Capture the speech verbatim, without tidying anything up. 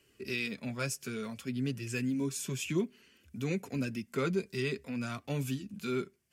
et on reste, entre guillemets, des animaux sociaux. Donc, on a des codes et on a envie de